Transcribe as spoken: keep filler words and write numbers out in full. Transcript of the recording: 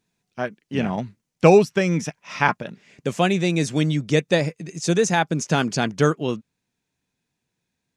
I, you yeah. know, those things happen. The funny thing is when you get the, so this happens time to time. Dirt will